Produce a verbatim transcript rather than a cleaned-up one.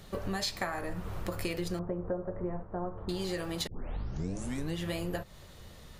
mais cara, porque eles não têm tanta criação aqui, geralmente os vinhos vêm da